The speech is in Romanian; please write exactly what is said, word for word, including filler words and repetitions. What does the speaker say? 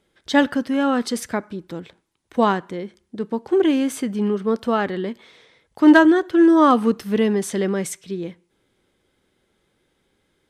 ce alcătuiau acest capitol. Poate, după cum reiese din următoarele, condamnatul nu a avut vreme să le mai scrie.